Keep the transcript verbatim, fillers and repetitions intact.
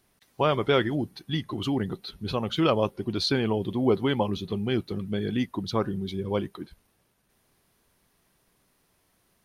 Vajame peagi uut liikuvusuuringut, mis annaks ülevaate, kuidas seni loodud uued võimalused on mõjutanud meie liikumisharjumusi ja valikuid.